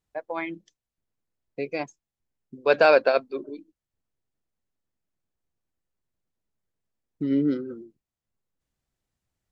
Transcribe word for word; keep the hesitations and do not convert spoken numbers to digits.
है पॉइंट। ठीक है, बता बता अब दू- हम्म हम्म हम्म।